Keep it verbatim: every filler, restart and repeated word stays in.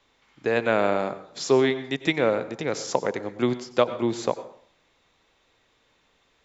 Then uh, sewing, knitting a knitting a sock, I think a blue dark blue sock.